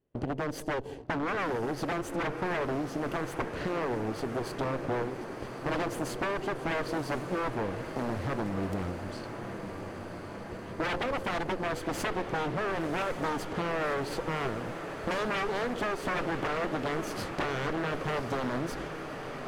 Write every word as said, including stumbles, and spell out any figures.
against the, the rulers, against the authorities, and against the powers of this dark world, and against the spiritual forces of evil in the heavenly realms. We identified a bit more specifically who and what these powers are. Namely, angels who have rebelled against God and are called demons,